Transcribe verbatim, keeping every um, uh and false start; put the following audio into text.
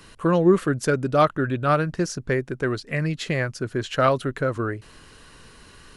Colonel Rufford said the doctor did not anticipate that there was any chance of his child's recovery.